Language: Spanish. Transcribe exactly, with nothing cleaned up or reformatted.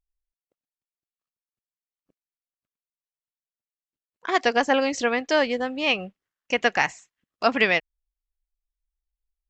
Ah, ¿tocas algún instrumento? Yo también. ¿Qué tocas? Vos primero.